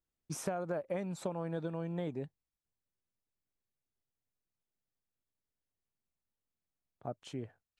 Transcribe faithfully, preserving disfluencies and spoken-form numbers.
Bilgisayarda en son oynadığın oyun neydi? P U B G.